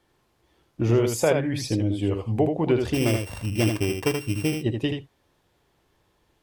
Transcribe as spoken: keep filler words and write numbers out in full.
Je salue ces mesures. Beaucoup de trimestres, bien que coquilles étaient